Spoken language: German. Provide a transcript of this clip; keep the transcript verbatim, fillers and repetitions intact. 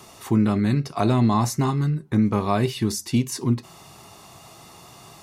Fundament aller Maßnahmen im Bereich Justiz und